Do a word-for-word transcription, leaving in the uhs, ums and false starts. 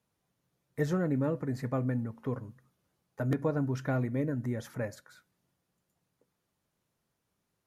És un animal principalment nocturn; també poden buscar aliment en dies frescs.